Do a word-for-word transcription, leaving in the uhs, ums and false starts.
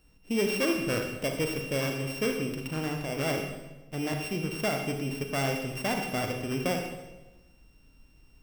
He assured her that this affair was certain to turn out all right, and that she herself would be surprised and satisfied at the result.